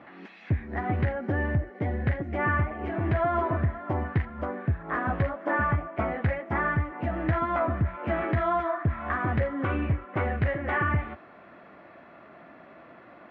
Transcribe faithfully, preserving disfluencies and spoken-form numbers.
Like a bird in the sky, you know, I will fly every time, you know, you know, I believe every lie.